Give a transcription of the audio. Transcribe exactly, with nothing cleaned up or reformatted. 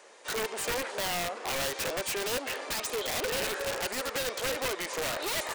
Cool before? No. All right, so what's your name? I'm Steven. Have you ever been in Playboy before? Yes.